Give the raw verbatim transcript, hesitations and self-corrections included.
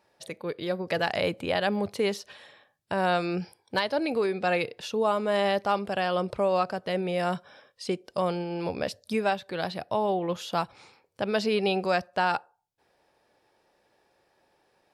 kuin joku, ketä ei tiedä, mutta siis äm, näitä on niin kuin ympäri Suomea. Tampereella on Pro Akatemia, sitten on mun mielestä Jyväskylässä ja Oulussa. Tämmöisiä, niin kuin, että